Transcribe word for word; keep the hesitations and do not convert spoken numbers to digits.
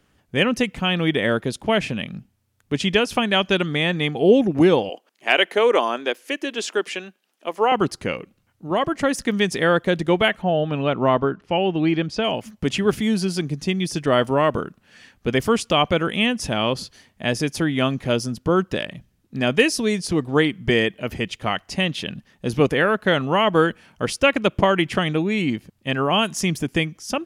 They don't take kindly to Erica's questioning, but she does find out that a man named Old Will had a coat on that fit the description of Robert's coat. Robert tries to convince Erica to go back home and let Robert follow the lead himself, but she refuses and continues to drive Robert. But they first stop at her aunt's house as it's her young cousin's birthday. Now this leads to a great bit of Hitchcock tension, as both Erica and Robert are stuck at the party trying to leave, and her aunt seems to think something